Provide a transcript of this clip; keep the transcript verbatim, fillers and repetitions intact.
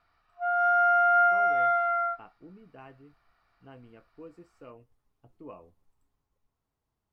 Qual é a umidade na minha posição atual?